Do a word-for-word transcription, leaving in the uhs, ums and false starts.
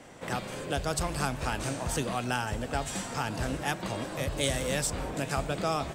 ครับแล้วก็ช่องทางผ่านทางสื่อออนไลน์นะครับผ่านทางแอปของ เอ ไอ เอส นะครับแล้วก็